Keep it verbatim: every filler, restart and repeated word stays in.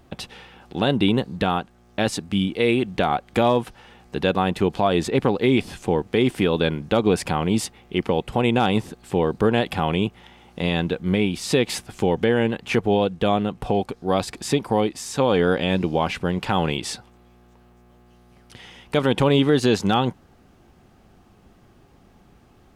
lending dot s b a dot gov. The deadline to apply is April eighth for Bayfield and Douglas counties, April twenty-ninth for Burnett County, and May sixth for Barron, Chippewa, Dunn, Polk, Rusk, Saint Croix, Sawyer, and Washburn counties. Governor Tony Evers is non